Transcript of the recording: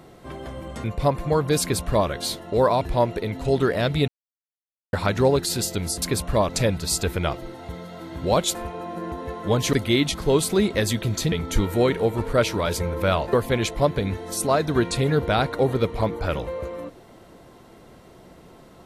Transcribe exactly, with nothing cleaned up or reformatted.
And pump more viscous products, or a pump in colder ambient hydraulic systems, viscous products tend to stiffen up. Watch once you gauge closely as you continue to avoid overpressurizing the valve. Or finish pumping, slide the retainer back over the pump pedal.